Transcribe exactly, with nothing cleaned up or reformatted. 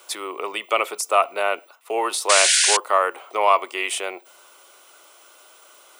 to elitebenefits dot net forward slash scorecard, no obligation.